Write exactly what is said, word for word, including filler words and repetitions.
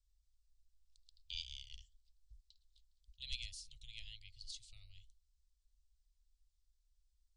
Yeah. Let me guess, it's not going to get angry because it's too far away.